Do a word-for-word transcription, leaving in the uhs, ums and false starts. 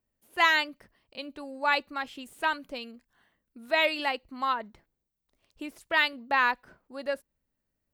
sank into white mushy something very like mud. He sprang back with a